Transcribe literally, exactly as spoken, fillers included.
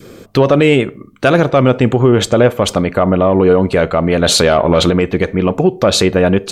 Tuota niin, tällä kertaa me puhui sitä leffasta, mikä on meillä ollut jo jonkin aikaa mielessä, ja ollaan sille miettinyt, että milloin puhuttaisiin siitä, ja nyt